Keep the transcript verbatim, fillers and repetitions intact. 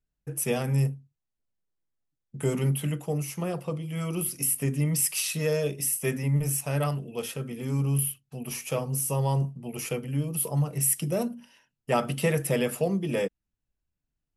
Evet, yani görüntülü konuşma yapabiliyoruz. İstediğimiz kişiye istediğimiz her an ulaşabiliyoruz. Buluşacağımız zaman buluşabiliyoruz. Ama eskiden ya bir kere telefon bile